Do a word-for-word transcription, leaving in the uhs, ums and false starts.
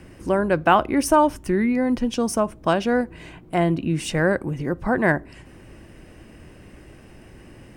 learned about yourself through your intentional self-pleasure and you share it with your partner.